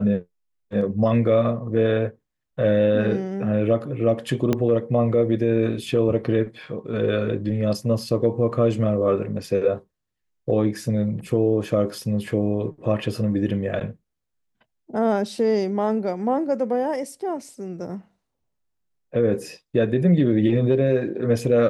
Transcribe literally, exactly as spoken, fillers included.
hani e, manga ve e, Hmm. hani rock, rockçı grup olarak manga, bir de şey olarak rap e, dünyasında Sagopa Kajmer vardır mesela. O ikisinin çoğu şarkısını, çoğu parçasını bilirim yani. Aa, şey manga. Manga da bayağı eski aslında. Evet. Ya dediğim gibi yenilere mesela